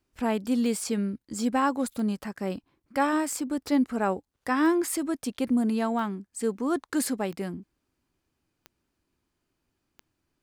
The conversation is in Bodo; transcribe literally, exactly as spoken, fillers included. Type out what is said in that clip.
फ्राय दिल्लीसिम जिबा आगस्तनि थाखाय गासिबो ट्रेनफोराव गांसेबो टिकेट मोनैयाव आं जोबोद गोसो बायदों।